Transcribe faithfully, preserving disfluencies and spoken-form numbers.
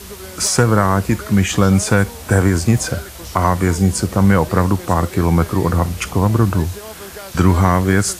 se vrátit k myšlence té věznice. A věznice tam je opravdu pár kilometrů od Havlíčkova Brodu. Druhá věc,